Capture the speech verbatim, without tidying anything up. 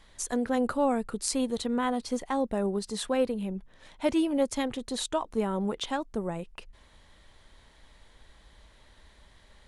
and Glencora could see that a man at his elbow was dissuading him, had even attempted to stop the arm which held the rake.